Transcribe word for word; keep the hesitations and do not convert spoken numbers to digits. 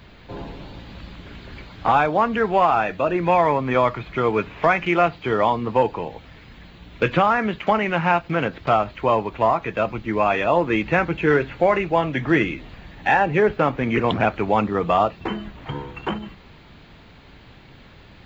I Wonder Why, Buddy Morrow in the orchestra with Frankie Lester on the vocal. The time is twenty and a half minutes past twelve o'clock at W I L. The temperature is forty-one degrees. And here's something you don't have to wonder about.